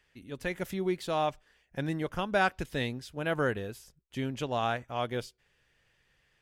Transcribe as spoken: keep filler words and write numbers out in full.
You'll take a few weeks off, and then you'll come back to things whenever it is, June, July, August,